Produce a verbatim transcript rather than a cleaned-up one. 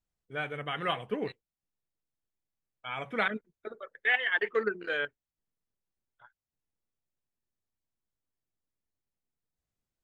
لا ده انا بعمله على طول. على طول عندي السيرفر بتاعي عليه كل ال...